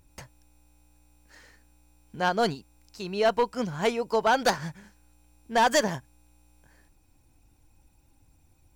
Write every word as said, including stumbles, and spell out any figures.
なのに、君は僕の愛を拒んだ。なぜだ？